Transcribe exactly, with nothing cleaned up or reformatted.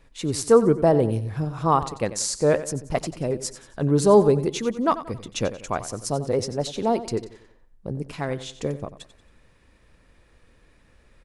She was still rebelling in her heart against skirts and petticoats, and resolving that she would not go to church twice on Sundays unless she liked it, when the carriage drove up.